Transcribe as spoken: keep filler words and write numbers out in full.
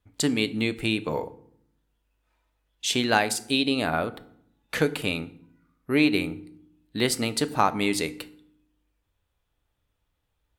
to meet new people. She likes eating out, cooking, reading, listening to pop music.